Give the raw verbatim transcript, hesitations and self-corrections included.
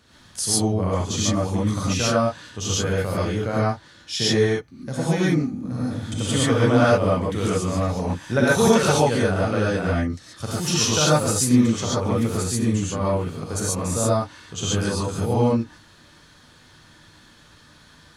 צרו בחודשים האחרונים חמישה תושבי כפר ירקה, שאיך אומרים, משתמשים ברמלת בביטוי הזה בזמן האחרון, לקחו את החוק לידיים, חטפו שלושה פלסטינים, שלושה פועלים פלסטינים שבאו לחפש פרנסה, תושבי אזור חברון,